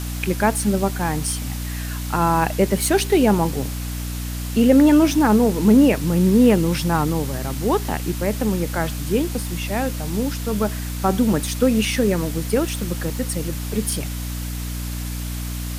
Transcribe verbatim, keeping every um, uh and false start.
откликаться на вакансии. А это все, что я могу? Или мне нужна новая, мне, мне нужна новая работа, и поэтому я каждый день посвящаю тому, чтобы подумать, что еще я могу сделать, чтобы к этой цели прийти.